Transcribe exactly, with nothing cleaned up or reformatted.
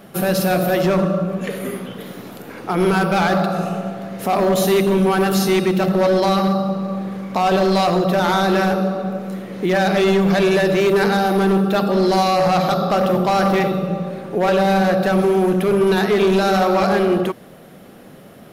فسافجر. أما بعد، فأوصيكم ونفسي بتقوى الله. قال الله تعالى: يا أيها الذين آمنوا اتقوا الله حق تقاته ولا تموتن إلا وأنتم